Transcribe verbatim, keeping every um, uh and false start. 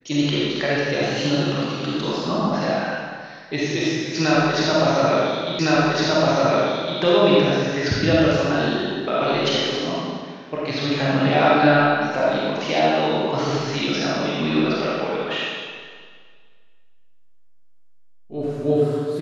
tiene que buscar este asesino de prostitutos, ¿no? O sea, es, es, es una, es una pasada, y, es una, es una pasada, y todo mientras este, su vida personal va vale chetos, ¿no? Porque su hija no le habla, está divorciado, cosas así, o sea, muy, muy duras para el pobre Bosch. Uf, uf,